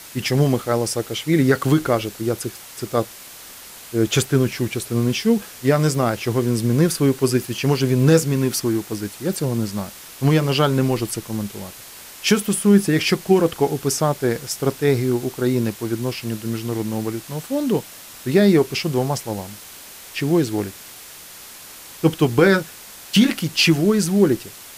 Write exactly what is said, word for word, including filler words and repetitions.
І чому Михайло Саакашвілі, як ви кажете, я цих цитат частину чув, частину не чув, я не знаю, чого він змінив свою позицію, чи може він не змінив свою позицію, я цього не знаю. Тому я, на жаль, не можу це коментувати. Що стосується, якщо коротко описати стратегію України по відношенню до Міжнародного валютного фонду, то я її опишу двома словами. Чого ізволите? Тобто, без... тільки чого ізволите.